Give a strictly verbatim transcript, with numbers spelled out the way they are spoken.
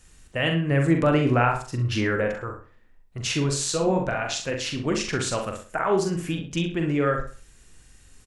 Then everybody laughed and jeered at her, and she was so abashed that she wished herself a thousand feet deep in the earth.